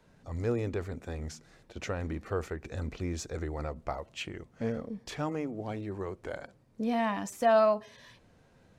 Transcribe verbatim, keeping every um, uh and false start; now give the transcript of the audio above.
a million different things to try and be perfect and please everyone about you. Yeah. Tell me why you wrote that. Yeah, so